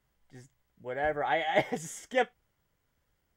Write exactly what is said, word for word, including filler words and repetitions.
just whatever. I, I skip